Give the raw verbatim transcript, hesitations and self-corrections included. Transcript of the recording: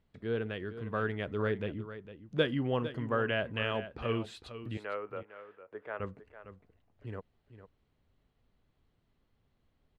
good and that you're converting at the rate that you that you want to convert at now post, you know, the the kind of you know you know